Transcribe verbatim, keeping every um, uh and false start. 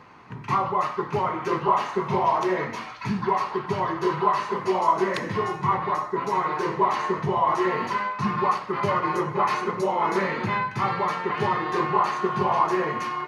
I rock the body that rocks the party. You rock the body that rocks the party. I rock the body that rocks the party. You rock the body that rocks the party. I rock the body that rocks the party.